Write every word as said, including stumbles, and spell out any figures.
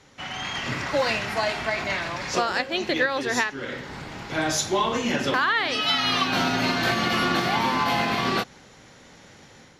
coins like right now. Well, I think the girls are happy. Pasquale has a Hi!